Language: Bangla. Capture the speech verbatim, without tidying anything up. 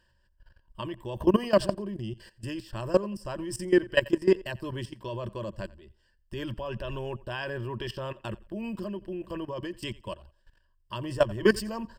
আমি কখনোই আশা করিনি যে এই সাধারণ সার্ভিসিংয়ের প্যাকেজে এত বেশি কভার করা থাকবে। তেল পাল্টানো, টায়ারের রোটেশন আর পুঙ্খানুপুঙ্খানুভাবে চেক করা। আমি যা ভেবেছিলাম